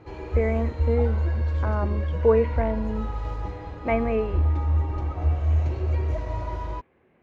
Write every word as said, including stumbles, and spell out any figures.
experiences, um, boyfriends, mainly